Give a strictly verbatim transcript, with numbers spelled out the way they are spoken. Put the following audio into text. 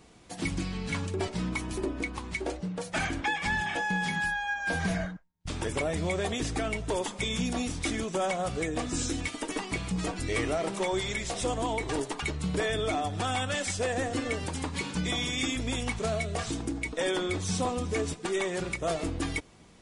Te traigo de mis cantos y mis ciudades el arco iris sonoro del amanecer, y mientras el sol despierta